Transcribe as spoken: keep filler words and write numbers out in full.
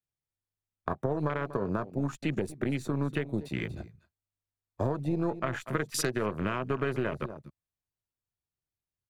a polmaratón na púšti bez prísunu tekutín. Hodinu a štvrť sedel v nádobe s ľadom.